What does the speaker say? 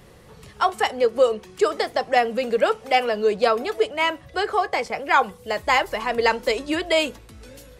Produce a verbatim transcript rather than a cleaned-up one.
Ông Phạm Nhật Vượng, chủ tịch tập đoàn Vingroup đang là người giàu nhất Việt Nam với khối tài sản ròng là tám phẩy hai mươi lăm tỷ u ét đê.